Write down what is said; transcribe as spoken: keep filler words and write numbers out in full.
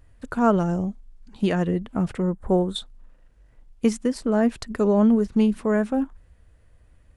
"Mister Carlyle," he added after a pause, "is this life to go on with me forever?"